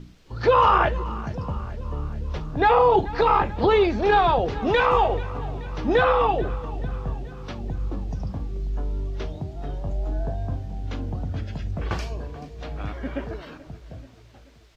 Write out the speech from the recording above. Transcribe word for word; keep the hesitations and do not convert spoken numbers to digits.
God! No! God, please, no! No! No!